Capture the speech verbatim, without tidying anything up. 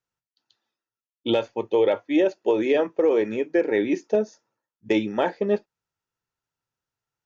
Las fotografías podían provenir de revistas, de imágenes